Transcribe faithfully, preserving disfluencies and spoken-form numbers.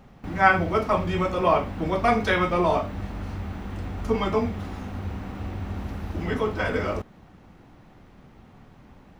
งานผมก็ทำดีมาตลอดผมก็ตั้งใจมาตลอดทำไมต้องผมไม่เข้าใจเลยครับ